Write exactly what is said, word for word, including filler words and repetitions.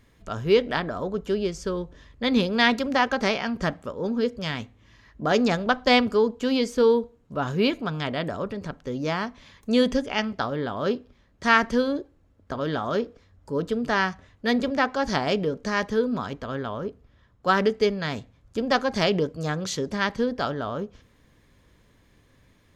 và huyết đã đổ của Chúa Giêsu, nên hiện nay chúng ta có thể ăn thịt và uống huyết Ngài. Bởi nhận báp têm của Chúa Giêsu và huyết mà Ngài đã đổ trên thập tự giá như thức ăn tội lỗi, tha thứ tội lỗi của chúng ta, nên chúng ta có thể được tha thứ mọi tội lỗi. Qua đức tin này, chúng ta có thể được nhận sự tha thứ tội lỗi